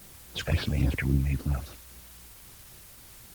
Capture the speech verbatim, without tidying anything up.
especially after we made love.